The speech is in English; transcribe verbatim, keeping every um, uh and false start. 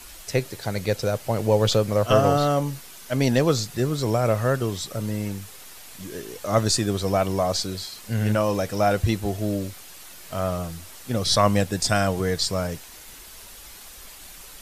take to kind of get to that point? What were some of the hurdles? Um, I mean, there was there was a lot of hurdles. I mean, obviously there was a lot of losses. Mm-hmm. You know, like a lot of people who, um, you know, saw me at the time where it's like,